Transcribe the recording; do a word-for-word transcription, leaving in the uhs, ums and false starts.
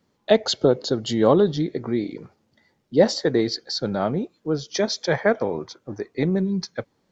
Experts of geology agree: yesterday's tsunami was just a herald of the imminent